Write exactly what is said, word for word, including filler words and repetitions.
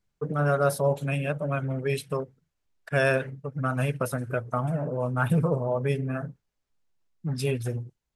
उतना ज्यादा शौक नहीं है, तो मैं मूवीज तो खैर उतना नहीं पसंद करता हूँ, और ना ही वो हॉबीज में। जी जी।